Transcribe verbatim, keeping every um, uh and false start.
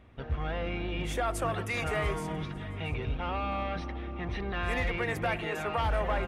Shout out to all the D Js. And get lost in tonight. You need to bring this back in your Serato right